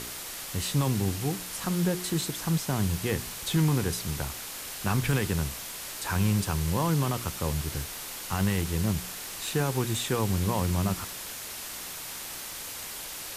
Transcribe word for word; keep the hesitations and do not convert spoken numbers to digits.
신혼부부 삼백칠십삼 쌍에게 질문을 했습니다. 남편에게는 장인 장모와 얼마나 가까운지를, 아내에게는 시아버지 시어머니와 얼마나 가까운지를